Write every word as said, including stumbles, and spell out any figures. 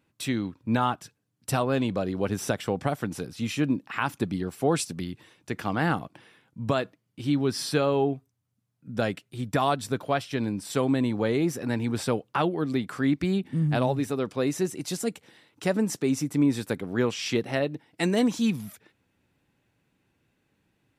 to not tell anybody what his sexual preference is. You shouldn't have to be or forced to be to come out. But he was so, like, he dodged the question in so many ways, and then he was so outwardly creepy mm-hmm. at all these other places. It's just like Kevin Spacey to me is just like a real shithead. And then he...